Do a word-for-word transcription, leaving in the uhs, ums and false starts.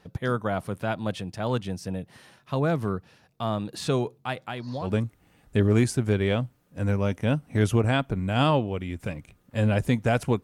a paragraph with that much intelligence in it. However, um, so I, I want... They released the video, and they're like, huh, here's what happened. Now what do you think? And I think that's what